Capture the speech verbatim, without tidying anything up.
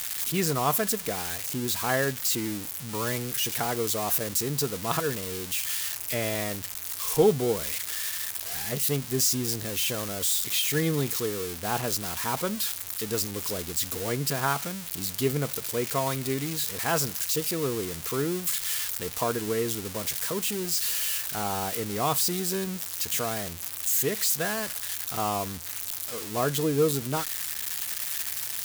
He's an offensive guy. He was hired to bring Chicago's offense into the modern age. And, oh boy, I think this season has shown us extremely clearly that has not happened. It doesn't look like it's going to happen. He's given up the play calling duties. It hasn't particularly improved. They parted ways with a bunch of coaches uh, in the offseason to try and fix that. Um, largely those have not